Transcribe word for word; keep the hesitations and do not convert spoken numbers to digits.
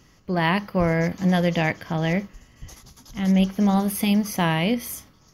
black or another dark color and make them all the same size.